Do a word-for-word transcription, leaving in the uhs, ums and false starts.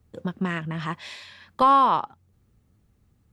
เยอะมากๆนะคะก็